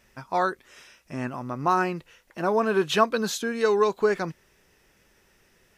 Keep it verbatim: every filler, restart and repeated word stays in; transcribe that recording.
my heart and on my mind. And I wanted to jump in the studio real quick. I'm